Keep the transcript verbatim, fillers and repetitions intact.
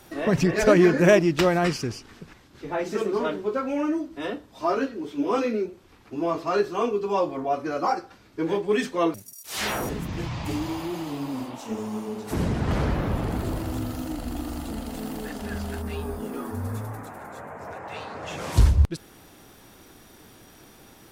When you tell your dad you join ISIS. ISIS पता कौन है नू? खारिज मुसलमान ही नहीं, उन्होंने सारे इस्लाम को तबाह बर्बाद किया ना, इनको पुलिस कॉल